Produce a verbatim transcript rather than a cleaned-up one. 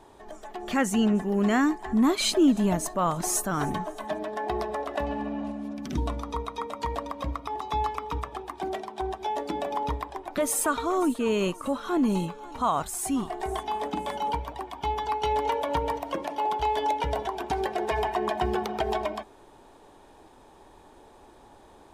کز این گونه نشنیدی از باستان. قصه های کهن پارسی.